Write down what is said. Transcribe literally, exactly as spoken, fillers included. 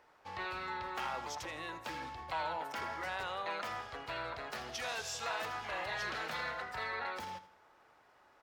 I was ten feet off the ground, just like magic.